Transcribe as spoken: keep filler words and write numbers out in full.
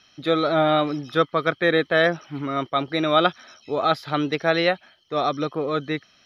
जो जो पकड़ते रहता है पम्पकिन वाला, वो आज हम दिखा लिया। तो आप लोग को और देख